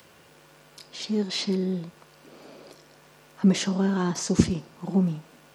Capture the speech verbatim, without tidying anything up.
שיר של המשורר הסופי, רומי.